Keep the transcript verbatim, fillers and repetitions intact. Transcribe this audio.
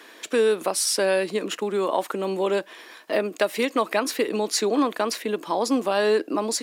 Spiel, was äh, hier im Studio aufgenommen wurde, ähm, da fehlt noch ganz viel Emotion und ganz viele Pausen, weil man muss sich